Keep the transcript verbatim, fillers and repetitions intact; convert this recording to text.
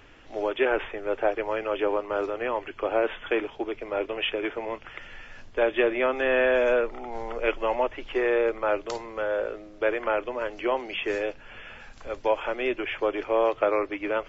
مواجه هستیم و تحریم‌های ناجوانمردانه آمریکا هست، خیلی خوبه که مردم شریفمون در جریان اقداماتی که مردم برای مردم انجام میشه با همه دشواری‌ها قرار بگیرن.